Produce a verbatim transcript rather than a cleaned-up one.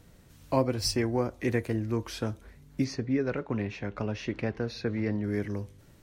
Obra seua era aquell luxe, i s'havia de reconèixer que les xiquetes sabien lluir-lo.